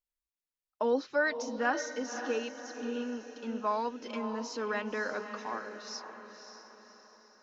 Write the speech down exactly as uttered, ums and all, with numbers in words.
Ulfert thus escaped being involved in the surrender of Kars.